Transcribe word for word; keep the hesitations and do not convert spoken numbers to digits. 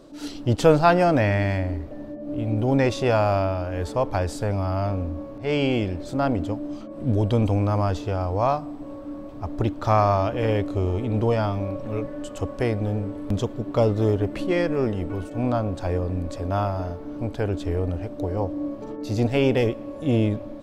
이천사 년에 인도네시아에서 발생한 헤일 쓰나미죠. 모든 동남아시아와 아프리카의 그 인도양을 접해 있는 인접 국가들의 피해를 입은 엄청난 자연 재난 형태를 재현을 했고요. 지진 헤일의 이